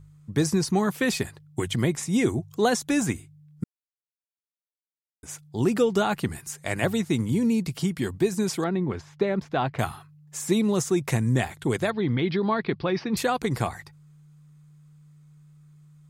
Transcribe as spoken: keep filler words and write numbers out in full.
business more efficient, which makes you less busy. Legal documents and everything you need to keep your business running with Stamps dot com. Seamlessly connect with every major marketplace and shopping cart.